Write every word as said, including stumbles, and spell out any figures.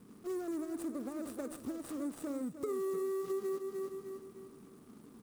Anyone who wants a device that's possibly saying